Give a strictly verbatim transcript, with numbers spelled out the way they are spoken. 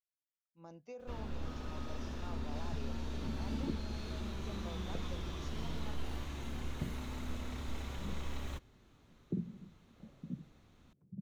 Manté reunions amb el personal de l'àrea comunitària i amb el cap de l'oficina comarcal.